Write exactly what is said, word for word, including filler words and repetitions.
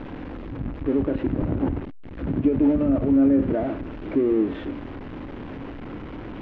pero casi todas. Yo tengo una, una letra que es